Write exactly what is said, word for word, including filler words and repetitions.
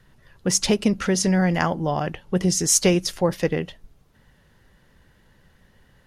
was taken prisoner and outlawed, with his estates forfeited.